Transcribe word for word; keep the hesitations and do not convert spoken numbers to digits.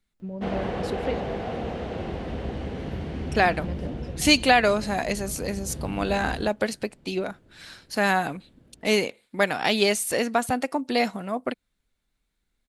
mundo a sufrir. Claro. ¿Me entiendes? Sí, claro, o sea, esa es, esa es como la, la perspectiva. O sea, eh, bueno, ahí es, es bastante complejo, ¿no?